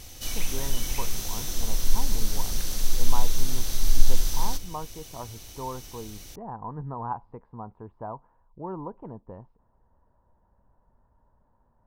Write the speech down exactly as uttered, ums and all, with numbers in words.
This is a very important one, and a timely one, in my opinion, because as markets are historically down in the last six months or so, we're looking at this